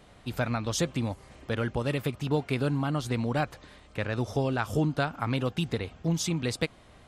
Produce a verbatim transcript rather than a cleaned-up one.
y Fernando séptimo, pero el poder efectivo quedó en manos de Murat, que redujo la Junta a mero títere, un simple espectáculo.